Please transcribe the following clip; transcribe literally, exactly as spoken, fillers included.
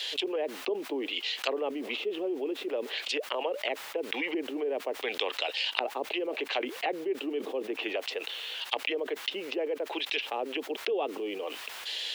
জন্য একদম তৈরি, কারণ আমি বিশেষভাবে বলেছিলাম যে আমার একটা দুই বেডরুমের অ্যাপার্টমেন্ট দরকার, আর আপনি আমাকে খালি এক বেডরুমের ঘর দেখিয়ে যাচ্ছেন। আপনি আমাকে ঠিক জায়গাটা খুঁজতে সাহায্য করতেও আগ্রহী নন।